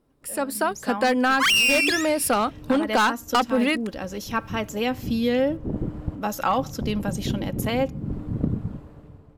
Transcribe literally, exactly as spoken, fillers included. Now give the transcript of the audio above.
सबसँ खतरनाक क्षेत्रमे सँ हुनका अपहृत। Also ich habe halt sehr viel, was auch zu dem, was ich schon erzählt